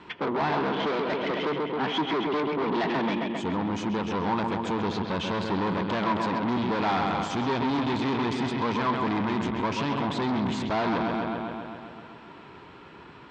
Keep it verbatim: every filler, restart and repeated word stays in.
Selon M. Bergeron, la facture de cet achat s'élève à quarante-cinq mille dollars. Ce dernier désire laisser ce projet entre les mains du prochain conseil municipal.